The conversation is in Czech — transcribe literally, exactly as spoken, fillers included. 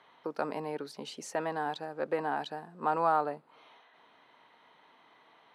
Jsou tam i nejrůznější semináře, webináře, manuály.